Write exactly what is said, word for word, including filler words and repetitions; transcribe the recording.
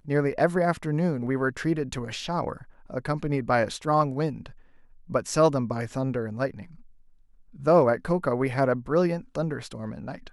Nearly every afternoon we were treated to a shower, accompanied by a strong wind, but seldom by thunder and lightning, though at Coca we had a brilliant thunderstorm at night.